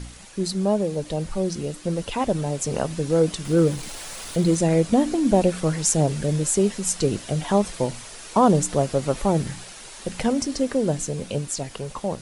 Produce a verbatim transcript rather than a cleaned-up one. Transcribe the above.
whose mother looked on poesy as the macadamizing of the road to ruin, and desired nothing better for her son than the safe estate and healthful, honest life of a farmer, had come to take a lesson in stacking corn.